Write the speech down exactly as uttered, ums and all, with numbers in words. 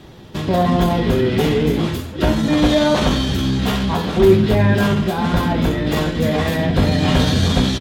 Sorry, let me up. I'm weak and I'm dying again.